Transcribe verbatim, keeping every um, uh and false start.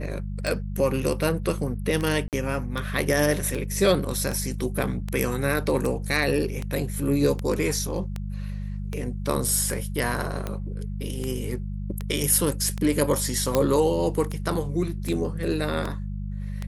Eh, eh, por lo tanto, es un tema que va más allá de la selección. O sea, si tu campeonato local está influido por eso, entonces ya eh, eso explica por sí solo porque estamos últimos en la,